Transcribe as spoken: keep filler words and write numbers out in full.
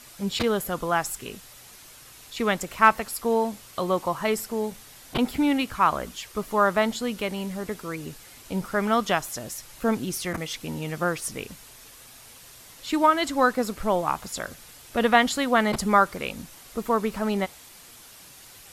and Sheila Sobolewski. She went to Catholic school, a local high school, and community college before eventually getting her degree in criminal justice from Eastern Michigan University. She wanted to work as a parole officer, but eventually went into marketing before becoming a